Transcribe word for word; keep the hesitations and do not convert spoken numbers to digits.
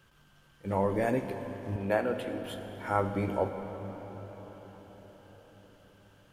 Inorganic nanotubes have been